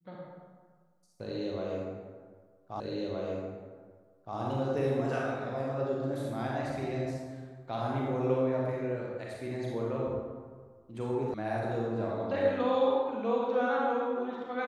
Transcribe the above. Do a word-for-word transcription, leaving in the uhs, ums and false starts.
सही है भाई। सही है भाई। कहानी में तेरे मजा आ गया भाई, मतलब जो तूने सुनाया ना एक्सपीरियंस, कहानी बोल लो या फिर एक्सपीरियंस बोल लो, जो भी था, मैं तो जरूर जाऊंगा भाई। देख लोग लोग जो है ना, लोग टूरिस्ट वगैरह